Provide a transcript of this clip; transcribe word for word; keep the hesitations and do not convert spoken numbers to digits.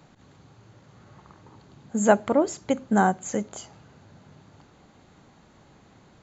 запрос пятнадцать